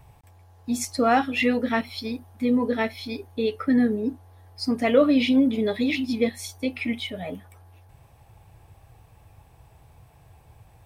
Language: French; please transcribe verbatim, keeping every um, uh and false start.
Histoire, géographie, démographie et économie sont à l'origine d'une riche diversité culturelle.